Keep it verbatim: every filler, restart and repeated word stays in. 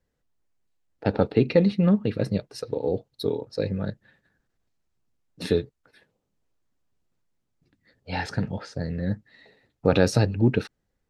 Peppa Pig kenne ich noch. Ich weiß nicht, ob das aber auch so, sag ich mal, für, ja, es kann auch sein, ne? Aber da ist halt eine gute Frage.